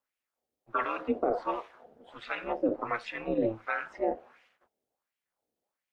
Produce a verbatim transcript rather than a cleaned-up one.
Dorothy pasó sus años de formación y la infancia